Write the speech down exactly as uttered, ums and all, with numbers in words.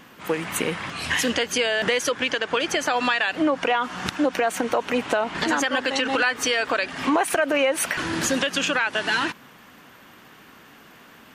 poliției. Sunteți des oprită de poliție sau mai rar? Nu prea, nu prea sunt oprită. Asta înseamnă că circulați corect? Mă străduiesc. Sunteți ușurată, da?